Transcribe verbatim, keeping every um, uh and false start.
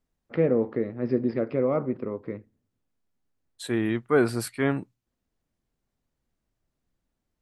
¿Arquero o qué? ¿Es el disque arquero árbitro o qué? Sí, pues es que